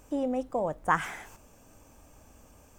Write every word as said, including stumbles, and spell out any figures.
พี่ไม่โกรธจ้ะ